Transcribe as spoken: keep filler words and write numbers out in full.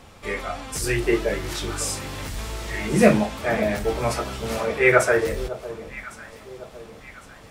映画続いていたりします。以前も、えー、僕の作品を映画祭で